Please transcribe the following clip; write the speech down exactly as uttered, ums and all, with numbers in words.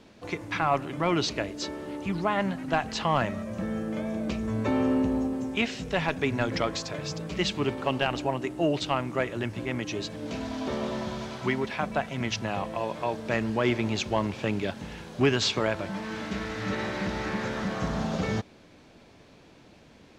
Powered roller skates. He ran that time. If there had been no drugs test, this would have gone down as one of the all-time great Olympic images. We would have that image now of, of Ben waving his one finger, with us forever.